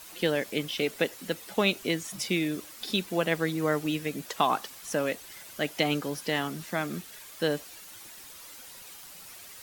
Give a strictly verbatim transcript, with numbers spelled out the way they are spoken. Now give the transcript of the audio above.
in shape, but the point is to keep whatever you are weaving taut, so it like dangles down from the